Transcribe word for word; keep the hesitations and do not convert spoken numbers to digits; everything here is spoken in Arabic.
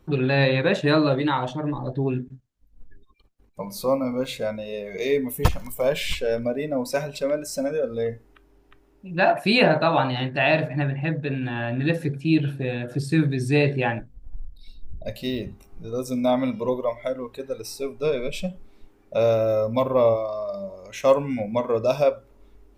الحمد لله يا باشا، يلا بينا على شرم على طول. خلصانة يا باشا، يعني ايه؟ مفيش مفيهاش مارينا وساحل شمال السنة دي ولا ايه؟ لا فيها طبعا، يعني انت عارف احنا بنحب ن- نلف كتير في في الصيف بالذات يعني. أكيد لازم نعمل بروجرام حلو كده للصيف ده يا باشا. آه مرة شرم ومرة دهب